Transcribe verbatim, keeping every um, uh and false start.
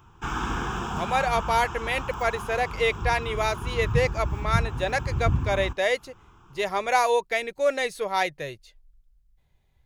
हमर अपार्टमेंट परिसरक एकटा निवासी एतेक अपमानजनक गप करैत अछि जे हमरा ओ कनिको नहि सोहाइत अछि।